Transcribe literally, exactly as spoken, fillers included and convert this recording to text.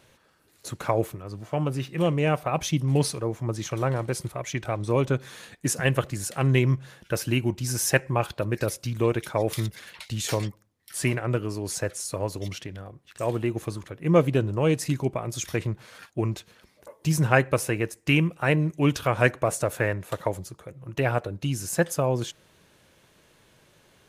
zu kaufen. Also wovon man sich immer mehr verabschieden muss oder wovon man sich schon lange am besten verabschiedet haben sollte, ist einfach dieses Annehmen, dass Lego dieses Set macht, damit das die Leute kaufen, die schon zehn andere so Sets zu Hause rumstehen haben. Ich glaube, Lego versucht halt immer wieder eine neue Zielgruppe anzusprechen und diesen Hulkbuster jetzt dem einen Ultra-Hulkbuster-Fan verkaufen zu können. Und der hat dann dieses Set zu Hause